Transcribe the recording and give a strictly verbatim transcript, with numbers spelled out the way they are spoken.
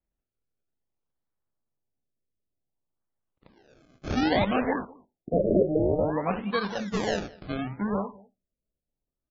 Lo más interesante es